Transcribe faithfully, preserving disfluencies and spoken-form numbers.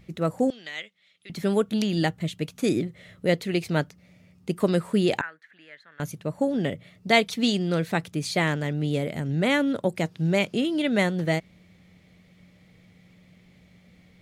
situationer utifrån vårt lilla perspektiv. Och jag tror liksom att det kommer ske allt fler sådana situationer där kvinnor faktiskt tjänar mer än män och att mä- yngre män vä-